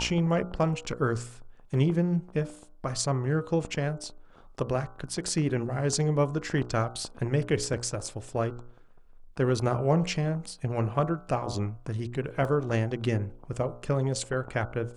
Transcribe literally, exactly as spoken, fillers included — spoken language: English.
Sheen might plunge to earth, and even if, by some miracle of chance, the Black could succeed in rising above the treetops and make a successful flight, there was not one chance in one hundred thousand that he could ever land again without killing his fair captive